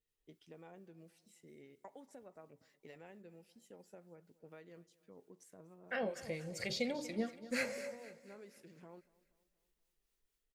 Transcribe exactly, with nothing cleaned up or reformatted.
Et puis la marraine de mon fils est en Haute-Savoie, pardon. Et la marraine de mon fils est en Savoie, donc on va aller un petit peu en Haute-Savoie. Ah, on serait on serait chez nous, c'est bien. Non, mais c'est enfin,